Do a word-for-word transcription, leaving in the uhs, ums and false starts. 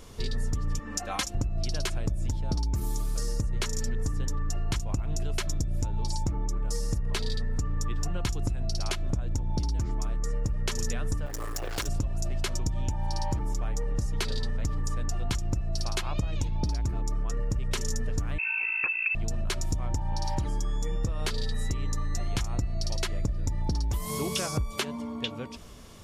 lebenswichtigen Daten jederzeit sicher und zuverlässig geschützt sind vor Angriffen, Verlusten oder Missbrauch. Mit hundert Prozent Datenhaltung in der Schweiz, modernster Verschlüsselungstechnologie und zwei hochsicheren Rechenzentren verarbeitet Backup One täglich drei Millionen Anfragen von Schlüsseln über zehn Milliarden Objekte. So garantiert der Wirtschaft